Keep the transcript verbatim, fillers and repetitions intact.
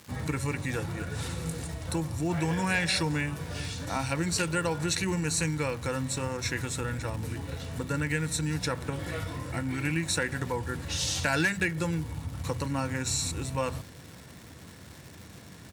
Prefer की जाती है, तो वो दोनों हैं इस शो में. Having said that obviously we missing Karan sir, Shekhar sir and शाम Ali, but then again it's a new chapter and we really excited about it. Talent एकदम खतरनाक है इस इस बार.